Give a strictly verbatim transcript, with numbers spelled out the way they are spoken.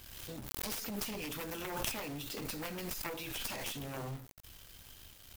This continued when the law changed into Women's Body Protection Law.